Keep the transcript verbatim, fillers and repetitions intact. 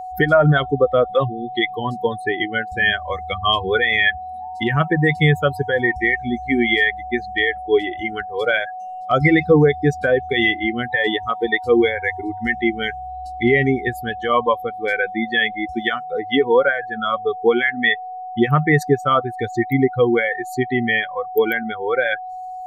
फिलहाल मैं आपको बताता हूँ कि कौन कौन से इवेंट्स हैं और कहाँ हो रहे हैं। यहाँ पे देखें, सबसे पहले डेट लिखी हुई है कि किस डेट को ये इवेंट हो रहा है। आगे लिखा हुआ है किस टाइप का ये इवेंट है। यहाँ पे लिखा हुआ है रिक्रूटमेंट इवेंट, यानी इसमें जॉब ऑफर वगैरह दी जाएंगी। तो यहाँ ये हो रहा है जनाब पोलैंड में। यहाँ पे इसके साथ इसका सिटी लिखा हुआ है, इस सिटी में और पोलैंड में हो रहा है।